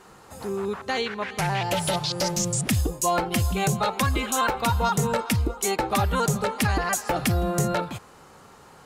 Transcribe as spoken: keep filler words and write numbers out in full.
तू time pass हो बने के बबनी हर कबहू के करो तू खास हो।